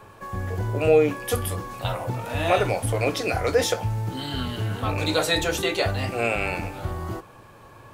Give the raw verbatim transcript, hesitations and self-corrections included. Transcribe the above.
思いつつ、なるほどね。まあでもそのうちになるでしょう。うん、まあ国が成長していけばね。うん。